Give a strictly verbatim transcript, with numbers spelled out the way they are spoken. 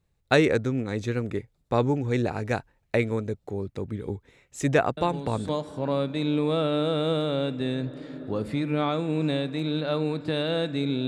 ꯑꯩ ꯑꯗꯨꯝ ꯉꯥꯏꯖꯔꯝꯒꯦ, ꯄꯥꯕꯨꯡꯍꯣꯏ ꯂꯥꯛꯑꯒ ꯑꯩꯉꯣꯟꯗ ꯀꯣꯜ ꯇꯧꯕꯤꯔꯛꯎ꯫ ꯁꯤꯗ ꯑꯄꯥꯝ ꯄꯥꯝꯅ